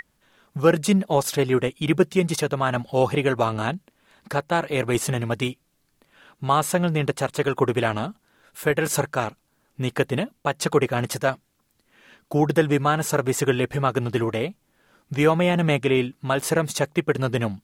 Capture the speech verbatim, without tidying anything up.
Virgin ഓസ്ട്രേലിയയുടെ ഇരുപത്തിയഞ്ച് ശതമാനം ഓഹരികൾ വാങ്ങാൻ ഖത്താർ എയർവേസിന് അനുമതി. മാസങ്ങൾ നീണ്ട ചർച്ചകൾക്കൊടുവിലാണ് ഫെഡറൽ സർക്കാർ നീക്കത്തിന് പച്ചക്കൊടി കാണിച്ചത്. കൂടുതൽ വിമാന സർവീസുകൾ ലഭ്യമാകുന്നതിലൂടെ വ്യോമയാന മേഖലയിൽ മത്സരം ശക്തിപ്പെടുന്നതിനും